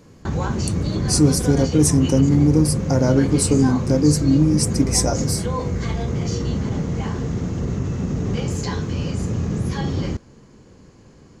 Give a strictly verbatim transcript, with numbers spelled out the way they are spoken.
Su esfera presenta números arábigos orientales muy estilizados.